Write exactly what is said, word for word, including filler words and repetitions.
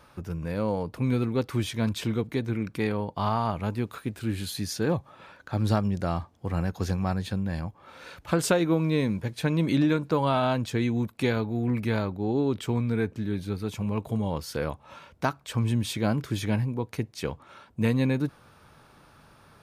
듣네요. 동료들과 두 시간 즐겁게 들을게요. 아, 라디오 크게 들으실 수 있어요? 감사합니다. 올 한 해 고생 많으셨네요. 팔사이공 님, 백천님 일 년 동안 저희 웃게 하고 울게 하고 좋은 노래 들려주셔서 정말 고마웠어요. 딱 점심시간 두 시간 행복했죠. 내년에도